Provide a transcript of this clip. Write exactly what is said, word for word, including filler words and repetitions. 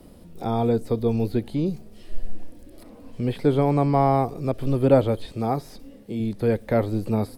Ale co do muzyki, myślę, że ona ma na pewno wyrażać nas i to, jak każdy z nas